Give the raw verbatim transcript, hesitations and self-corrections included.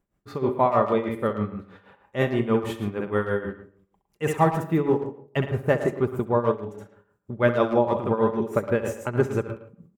so far away from any notion that we're... It's hard to feel empathetic with the world when a lot of the world looks like this. And this is a